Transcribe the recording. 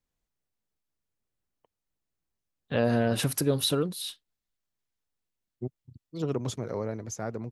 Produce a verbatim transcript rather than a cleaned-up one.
آه شفت جيم اوف ثرونز؟ مش غير الموسم الاولاني بس عادي.